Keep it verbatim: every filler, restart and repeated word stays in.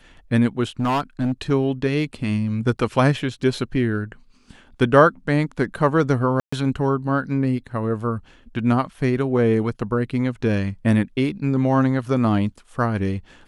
and it was not until day came that the flashes disappeared. The dark bank that covered the horizon toward Martinique, however, did not fade away with the breaking of day, and at eight in the morning of the ninth, Friday,